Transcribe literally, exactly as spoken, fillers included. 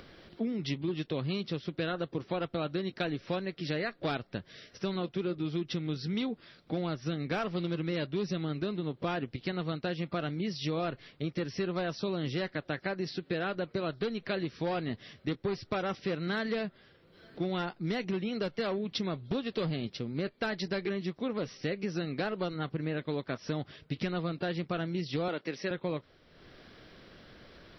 um de Blue de Torrente é superada por fora pela Dani Califórnia, que já é a quarta. Estão na altura dos últimos mil, com a Zangarva, número meia dúzia, mandando no páreo. Pequena vantagem para Miss Dior. Em terceiro vai a Solangeca, atacada e superada pela Dani Califórnia. Depois para a Fernalha, com a Meg Linda até a última, Blue de Torrente. Metade da grande curva segue Zangarva na primeira colocação. Pequena vantagem para Miss Dior, a terceira colocação.